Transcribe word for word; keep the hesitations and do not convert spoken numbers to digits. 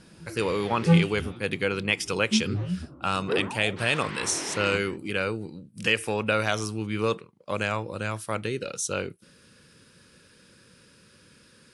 exactly what we want here. We're prepared to go to the next election um, and campaign on this. So, you know, therefore no houses will be built on our on our front either. So